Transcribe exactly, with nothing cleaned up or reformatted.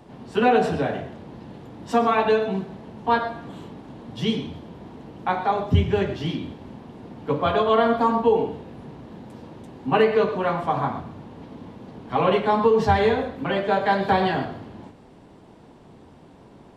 Saudara-saudari, sama ada empat G atau tiga G. Kepada orang kampung, mereka kurang faham. Kalau di kampung saya, mereka akan tanya,